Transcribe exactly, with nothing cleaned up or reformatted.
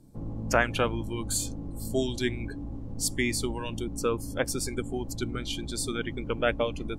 Time travel works, folding space over onto itself, accessing the fourth dimension just so that you can come back out in the